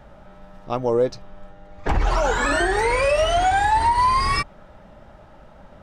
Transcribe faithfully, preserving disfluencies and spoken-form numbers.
I'm worried.